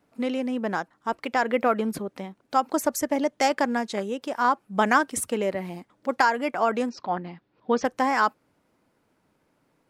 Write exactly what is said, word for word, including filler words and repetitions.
अपने लिए नहीं बनाते, आपके टारगेट ऑडियंस होते हैं। तो आपको सबसे पहले तय करना चाहिए कि आप बना किसके ले रहे हैं, वो टारगेट ऑडियंस कौन है। हो सकता है आप